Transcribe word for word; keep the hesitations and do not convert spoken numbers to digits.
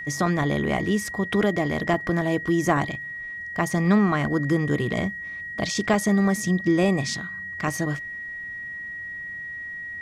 de somn ale lui Alice cotură de alergat până la epuizare, ca să nu mai aud gândurile, dar și ca să nu mă simt leneșă, ca să